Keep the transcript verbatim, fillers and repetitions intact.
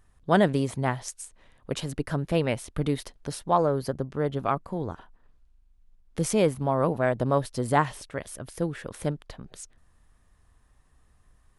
One of these nests, which has become famous, produced the swallows of the bridge of Arcola. This is, moreover, the most disastrous of social symptoms.